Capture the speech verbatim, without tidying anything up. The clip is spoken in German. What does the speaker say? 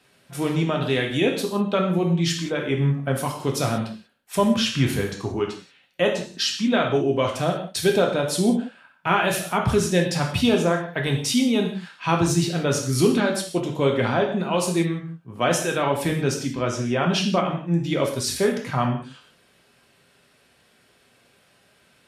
wohl niemand reagiert und dann wurden die Spieler eben einfach kurzerhand vom Spielfeld geholt. Ed Spielerbeobachter twittert dazu, A F A-Präsident Tapia sagt, Argentinien habe sich an das Gesundheitsprotokoll gehalten. Außerdem weist er darauf hin, dass die brasilianischen Beamten, die auf das Feld kamen,